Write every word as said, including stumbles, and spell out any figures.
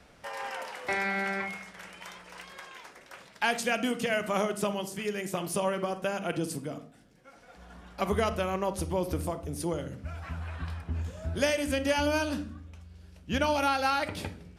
Actually, I do care if I hurt someone's feelings. I'm sorry about that. I just forgot. I forgot that I'm not supposed to fucking swear. Ladies and gentlemen, you know what I like?